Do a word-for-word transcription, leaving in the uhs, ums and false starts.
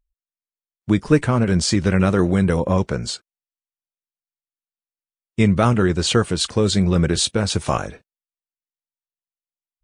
We click on it and see that another window opens. In boundary, the surface closing limit is specified.